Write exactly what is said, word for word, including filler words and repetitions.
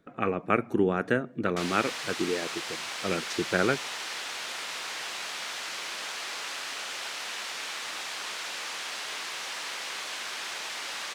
A la part croata de la Mar Adriàtica, a l'arxipèlag